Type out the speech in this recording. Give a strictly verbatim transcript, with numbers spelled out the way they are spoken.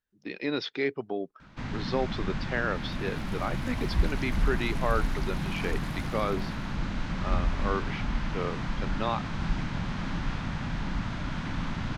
the inescapable results of the tariffs hit, that I think it's going to be pretty hard for them to shake, because uh, or to, to not